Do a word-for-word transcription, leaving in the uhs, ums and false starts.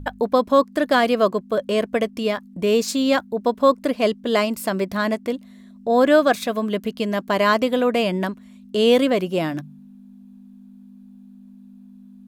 ഉപഭോക്തൃകാര്യ വകുപ്പ് ഏർപ്പെടുത്തിയ ദേശീയ ഉപഭോക്തൃ ഹെൽപ്പ് ലൈൻ സംവിധാനത്തിൽ ഓരോ വർഷവും ലഭിക്കുന്ന പരാതികളുടെ എണ്ണം ഏറിവരികയാണ്.